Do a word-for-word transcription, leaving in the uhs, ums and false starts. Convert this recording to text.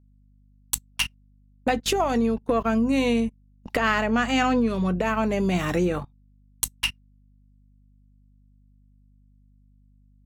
Laco ni okoko angec kare ma en onyumo dakone me aryo.